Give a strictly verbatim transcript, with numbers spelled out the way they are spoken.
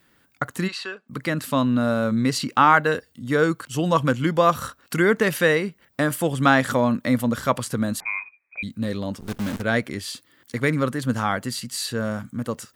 Actrice, bekend van uh, Missie Aarde, Jeuk, Zondag met Lubach, Treur T V en volgens mij gewoon een van de grappigste mensen die Nederland op dit moment rijk is. Ik weet niet wat het is met haar. Het is iets uh, met dat